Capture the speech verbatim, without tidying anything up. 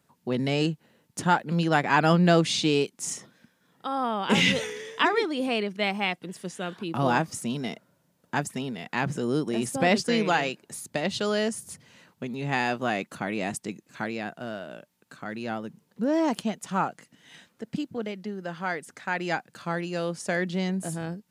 when they talk to me like I don't know shit. Oh, I, re- I really hate if that happens for some people. Oh, I've seen it. I've seen it. Absolutely. That's Especially so like specialists when you have like cardiac, cardiac, uh, cardiology. Bleh, I can't talk. The people that do the hearts, cardio, cardio surgeons. Uh-huh.